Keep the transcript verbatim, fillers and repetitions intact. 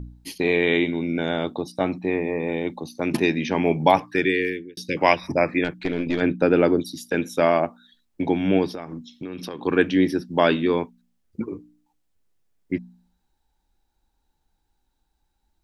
in un costante, costante, diciamo, battere questa pasta fino a che non diventa della consistenza gommosa. Non so, correggimi se sbaglio.